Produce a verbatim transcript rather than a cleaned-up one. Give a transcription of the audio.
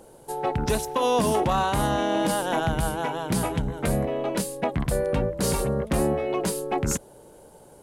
just for a while.